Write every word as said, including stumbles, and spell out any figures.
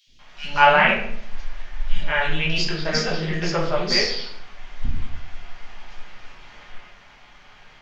align, and we need to select the cylindrical surface.